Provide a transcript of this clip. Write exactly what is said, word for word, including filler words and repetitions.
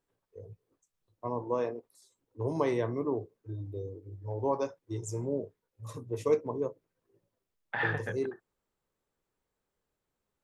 يعني سبحان الله يعني، ان هم يعملوا الموضوع ده يهزموه بشويه ميه. انت متخيل؟